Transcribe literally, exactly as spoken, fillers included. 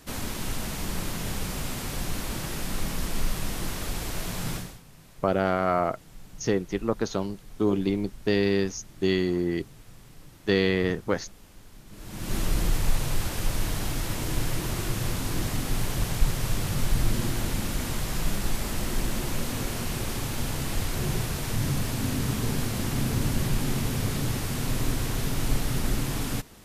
para sentir lo que son tus límites de, de, pues,